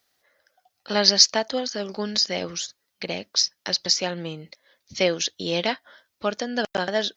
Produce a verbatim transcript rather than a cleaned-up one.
Les estàtues d'alguns déus grecs, especialment Zeus i Hera, porten de vegades